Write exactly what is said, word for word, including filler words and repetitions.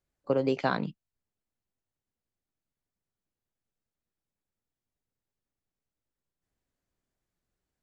quello dei cani.